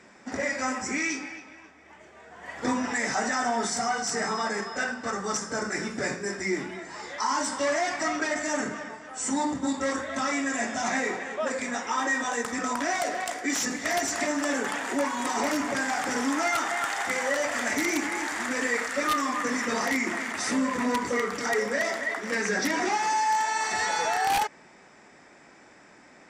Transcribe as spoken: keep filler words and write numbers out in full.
गांधी, तुमने हजारों साल से हमारे तन पर वस्त्र नहीं पहनने दिए। आज तो एक अम्बेडकर सूट बूट और टाई में रहता है, लेकिन आने वाले दिनों में इस देश के अंदर वो माहौल पैदा कर दूंगा कि एक नहीं मेरे करोड़ों दलित भाई सूट बूट और टाई में नजर।